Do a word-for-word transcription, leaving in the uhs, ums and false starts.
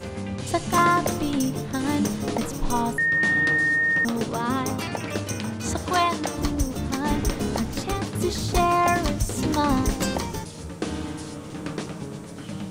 Sa kapihan, let's pause a while. Sa kwentuhan, a chance to share a smile.